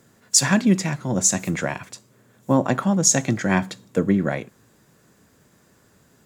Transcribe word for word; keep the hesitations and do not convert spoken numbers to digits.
So how do you tackle a second draft? Well, I call the second draft the rewrite.